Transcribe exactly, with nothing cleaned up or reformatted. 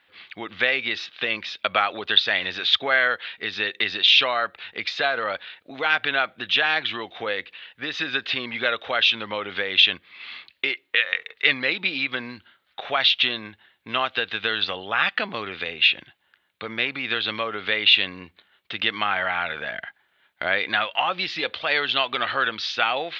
what Vegas thinks about what they're saying. Is it square? Is it is it sharp, et cetera? Wrapping up the Jags real quick, this is a team you got to question their motivation. It, uh, and maybe even question not that, that there's a lack of motivation, but maybe there's a motivation to get Meyer out of there. Right? Now, obviously, a player is not going to hurt himself,